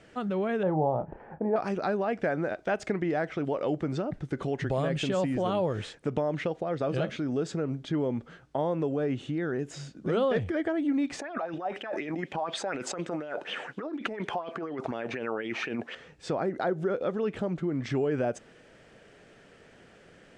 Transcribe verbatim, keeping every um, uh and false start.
the way they want. And, you know, I, I like that. And that, that's going to be actually what opens up the Culture Connection season. Bombshell Flowers. The Bombshell Flowers. I was yep. actually listening to them on the way here. It's they, really? They, they got a unique sound. I like that indie pop sound. It's something that really became popular with my generation. So I, I re- I've really come to enjoy that.